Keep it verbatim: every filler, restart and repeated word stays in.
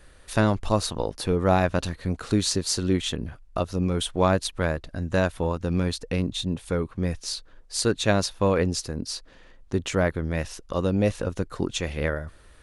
found possible to arrive at a conclusive solution of the most widespread and therefore the most ancient folk myths, such as, for instance, the dragon myth or the myth of the culture hero.